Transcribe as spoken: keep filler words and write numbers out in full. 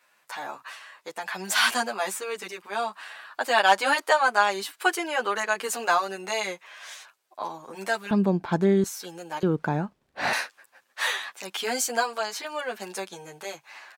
같아요. 일단 감사하다는 말씀을 드리고요. 아, 제가 라디오 할 때마다 이 슈퍼주니어 노래가 계속 나오는데 어, 응답을 한번 받을 수 있는 날이 올까요? 제가 기현 씨는 한번 실물로 뵌 적이 있는데